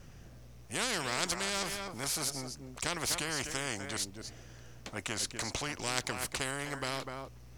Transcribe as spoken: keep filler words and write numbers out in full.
Yeah, it reminds me of, this is kind of a scary thing, just like his complete lack of caring about